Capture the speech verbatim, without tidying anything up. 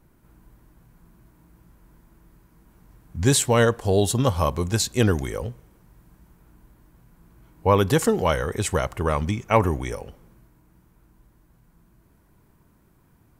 This wire pulls on the hub of this inner wheel, while a different wire is wrapped around the outer wheel.